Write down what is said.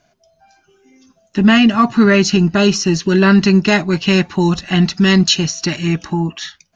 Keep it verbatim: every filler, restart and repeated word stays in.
The main operating bases were London Gatwick Airport and Manchester Airport.